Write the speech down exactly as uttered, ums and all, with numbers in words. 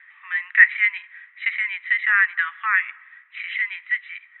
我们感谢你，谢谢你赐下你的话语，启示你自己，